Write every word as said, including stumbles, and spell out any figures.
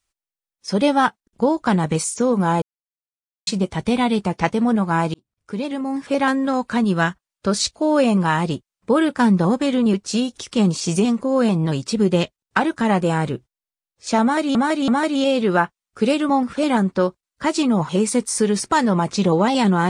それは豪華な別荘があり、市で建てられた建物があり、クレルモンフェランの丘には都市公園があり、ボルカン・ドーベルニュ地域圏自然公園の一部であるからである。シャマリ・マリ・マリエールはクレルモンフェランとカジノを併設するスパの町ロワイアの